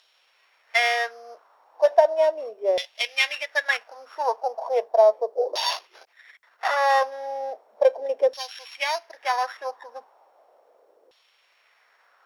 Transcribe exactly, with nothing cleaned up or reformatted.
Um, quanto à minha amiga, a minha amiga também começou a concorrer para a faculdade, um, para a comunicação social, porque ela achou que